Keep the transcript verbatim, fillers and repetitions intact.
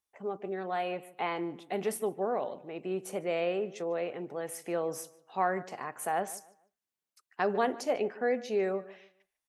come up in your life and, and just the world. Maybe today, joy and bliss feels hard to access. I want to encourage you